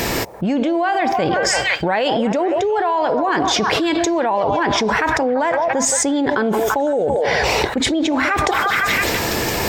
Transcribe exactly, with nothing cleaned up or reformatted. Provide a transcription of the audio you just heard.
You do other things, right? You don't do it all at once. You can't do it all at once. You have to let the scene unfold, which means you have to